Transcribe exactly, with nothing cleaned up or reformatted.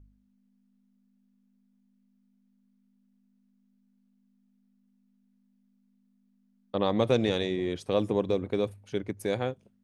انا عامه يعني اشتغلت برضه قبل كده في شركه سياحه.